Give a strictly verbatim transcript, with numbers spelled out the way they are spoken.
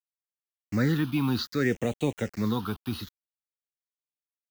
Моя любимая история про то, как много тысяч